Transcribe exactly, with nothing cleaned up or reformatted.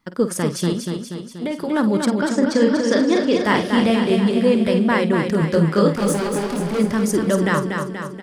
Cá cược giải trí. Đây cũng là một trong các sân chơi hấp dẫn nhất hiện tại khi đem đến những game đánh bài đổi thưởng tầm cỡ thế giới, thành viên tham dự đông đảo.